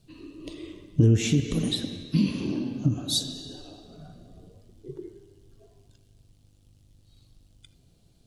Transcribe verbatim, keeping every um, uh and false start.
누실 뻔해서 넘었습니다.